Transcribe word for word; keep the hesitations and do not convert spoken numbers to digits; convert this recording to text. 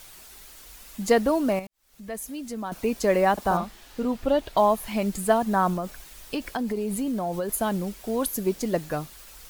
ਜਦੋਂ ਮੈਂ ਦਸਵੀਂ ਜਮਾਤੇ ਚੜ੍ਹਿਆ ਤਾਂ ਰੂਪਰਟ ਆਫ਼ ਹੈਂਟਜ਼ਾਂ ਨਾਮਕ ਇੱਕ ਅੰਗਰੇਜ਼ੀ ਨਾਵਲ ਸਾਨੂੰ ਕੋਰਸ ਵਿੱਚ ਲੱਗਾ।